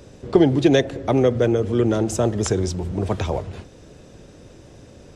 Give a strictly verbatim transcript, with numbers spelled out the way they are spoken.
commune bu ci nekk am na benn lu naan centre de service boobu mën fa taxawal